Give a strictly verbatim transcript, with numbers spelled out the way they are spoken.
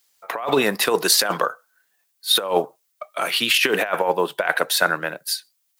probably until December. So uh, he should have all those backup center minutes.